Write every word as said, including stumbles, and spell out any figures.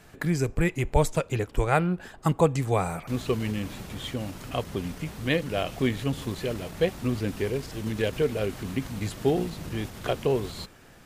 Crise pré- et post-électorale en Côte d'Ivoire. Nous sommes une institution apolitique, mais la cohésion sociale, la paix nous intéresse. Le médiateur de la République dispose de quatorze